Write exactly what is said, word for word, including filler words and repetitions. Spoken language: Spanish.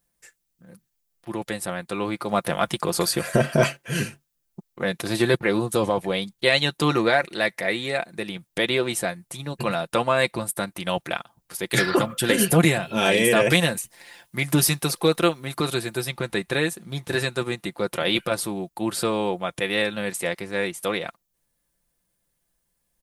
Puro pensamiento lógico matemático, socio. Bueno, entonces yo le pregunto, Papu, ¿en qué año tuvo lugar la caída del Imperio Bizantino con la toma de Constantinopla? Usted que le gusta mucho la historia, A ahí está ver, apenas. mil doscientos cuatro, mil cuatrocientos cincuenta y tres, mil trescientos veinticuatro. Ahí para su curso materia de la universidad que sea de historia.